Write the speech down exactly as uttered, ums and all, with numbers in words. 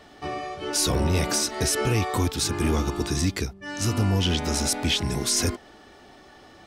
Somniex е спрей, който се прилага под езика, за да можеш да заспиш неусетно.